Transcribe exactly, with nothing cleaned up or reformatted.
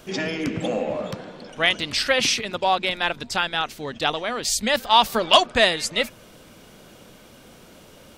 Brandon Trish in the ball game out of the timeout for Delaware. Smith off for Lopez. Nif